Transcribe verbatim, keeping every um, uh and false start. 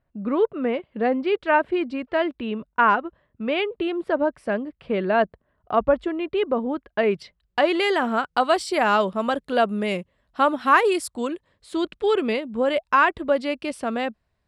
ग्रुपमे रणजी ट्रॉफी जीतल टीम आब मेन टीमसभक सङ्ग खेलत, ऑपर्चुनिटी बहुत अछि, एहि लेल अहाँ अवश्य आउ हमर क्लबमे, हम हाइ इस्कुल, सुतपुरमे भोरे आठ बजे के समय